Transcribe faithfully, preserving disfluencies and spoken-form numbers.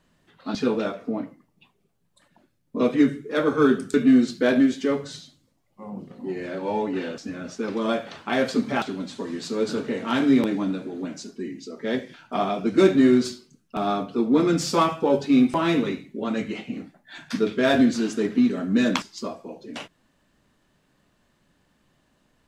until that point. Well, if you've ever heard good news, bad news jokes, oh, no. yeah, oh yes, yes. Well, I, I have some pastor ones for you, so it's okay. I'm the only one that will wince at these, okay? Uh, the good news, uh, the women's softball team finally won a game. The bad news is they beat our men's softball team.